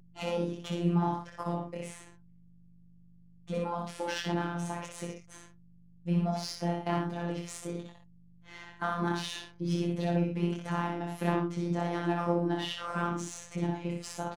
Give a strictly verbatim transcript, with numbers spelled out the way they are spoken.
Hej klimatkompis. Klimatforskarna har sagt sitt. Vi måste ändra livsstil. Annars gidrar vi big time med framtida generationers chans till en hyfsad